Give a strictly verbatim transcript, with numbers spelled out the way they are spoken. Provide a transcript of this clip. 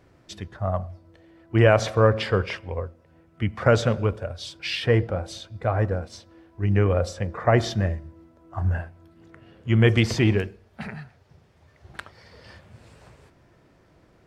to come. We ask for our church, Lord. Be present with us, shape us, guide us, renew us. In Christ's name, amen. You may be seated.